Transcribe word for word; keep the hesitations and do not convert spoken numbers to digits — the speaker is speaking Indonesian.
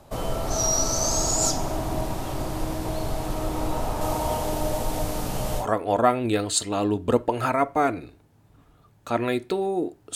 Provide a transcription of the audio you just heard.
Orang-orang yang selalu berpengharapan. Karena itu